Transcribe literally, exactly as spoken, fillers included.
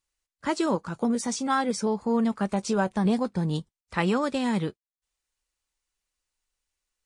果樹を囲むサシのある双方の形は種ごとに多様である。